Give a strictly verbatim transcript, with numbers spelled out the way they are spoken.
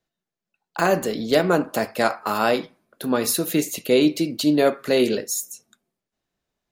Add Yamataka Eye to my sophisticated dinner playlist.